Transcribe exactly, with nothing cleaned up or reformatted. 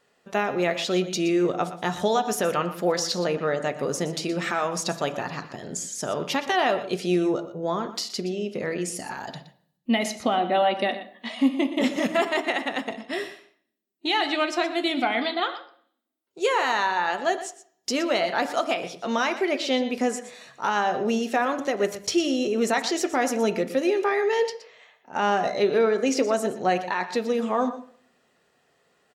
that we actually do a, a whole episode on forced labor that goes into how stuff like that happens. So check that out if you want to be very sad. Nice plug. I like it. Yeah. Do you want to talk about the environment now? Yeah, let's do it. I, okay, my prediction, because uh, we found that with tea, it was actually surprisingly good for the environment, uh, it, or at least it wasn't like actively harmful.